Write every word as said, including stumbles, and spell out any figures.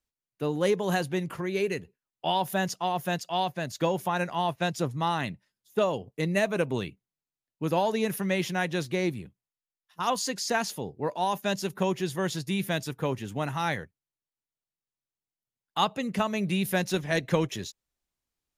The label has been created. Offense, offense, offense. Go find an offensive mind. So, inevitably, with all the information I just gave you, how successful were offensive coaches versus defensive coaches when hired? Up-and-coming defensive head coaches